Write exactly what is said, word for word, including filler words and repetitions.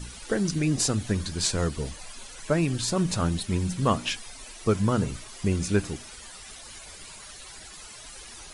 Friends mean something to the Cerebral. Fame sometimes means much, but money means little.